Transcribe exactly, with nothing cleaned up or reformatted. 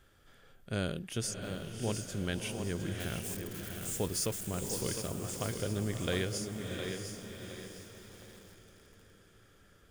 Uh, just uh, wanted to mention here we have, for the soft minds, for example, five dynamic layers.